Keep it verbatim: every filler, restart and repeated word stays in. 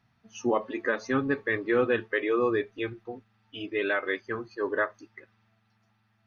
Su aplicación dependió del período de tiempo y de la región geográfica.